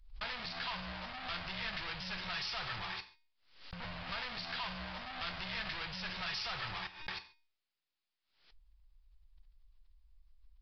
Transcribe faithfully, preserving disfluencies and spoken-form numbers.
My name is Copper. I'm the android synchronized cybermind. My name is Copper. I'm the android synchronized cybermind.